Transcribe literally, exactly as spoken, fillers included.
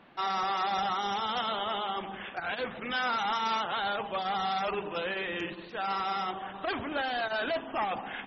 عفنا بارض الشام طفلة للطاف